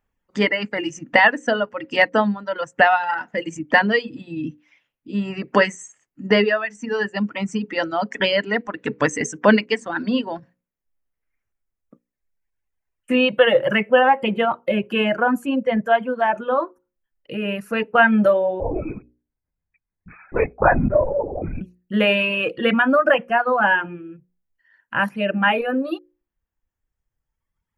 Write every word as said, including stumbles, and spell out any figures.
quiere felicitar solo porque ya todo el mundo lo estaba felicitando y, y, y pues debió haber sido desde un principio, ¿no? Creerle porque pues se supone que es su amigo. Sí, pero recuerda que yo, eh, que Ron sí intentó ayudarlo, eh, fue cuando fue cuando le, le mandó un recado a, a Hermione